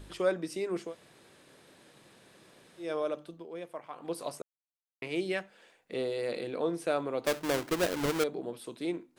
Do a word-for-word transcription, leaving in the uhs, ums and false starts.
شويه البسين وشويه هي ولا بتطبق وهي فرحانه. بص اصلا هي الانثى مراتاتنا وكده ان هم يبقوا مبسوطين